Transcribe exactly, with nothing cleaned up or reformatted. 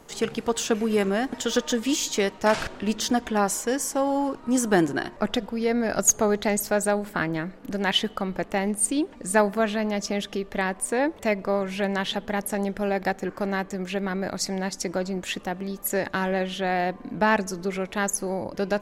Nauczycielki potrzebujemy, czy rzeczywiście tak liczne klasy są niezbędne? Oczekujemy od społeczeństwa zaufania do naszych kompetencji, zauważenia ciężkiej pracy, tego, że nasza praca nie polega tylko na tym, że mamy osiemnaście godzin przy tablicy, ale że bardzo dużo czasu dodatkowo